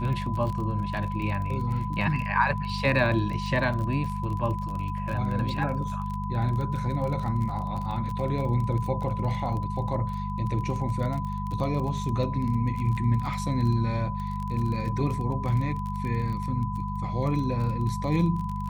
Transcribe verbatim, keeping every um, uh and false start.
بيمشوا ببلطو دول مش عارف ليه يعني ايوه ايوه يعني عارف الشارع الشارع النظيف والبلطو والكلام ده انا مش ايوه لا عارف بص، بصراحة. يعني بجد خليني اقول لك عن عن ايطاليا. لو انت بتفكر تروحها او بتفكر انت بتشوفهم فعلا، ايطاليا بص بجد م- يمكن من احسن ال- ال- الدول في اوروبا هناك في في في حوار ال- الستايل